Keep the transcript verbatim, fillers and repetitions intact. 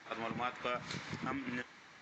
मालूमात का हम